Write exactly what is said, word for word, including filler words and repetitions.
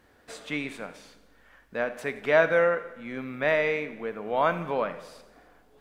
Jesus, that together you may with one voice